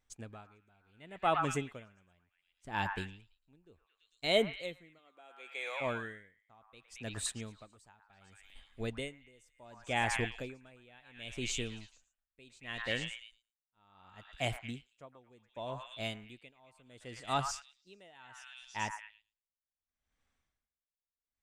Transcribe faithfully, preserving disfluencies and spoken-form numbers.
na bagay-bagay na napapansin ko lang naman sa ating mundo. And if may mga bagay kayo or topics na gusto nyo pag-usapan within this podcast, huwag kayo mahiya i-message yung page natin uh, at F B, Trouble with Paul, and you can also message us, email us at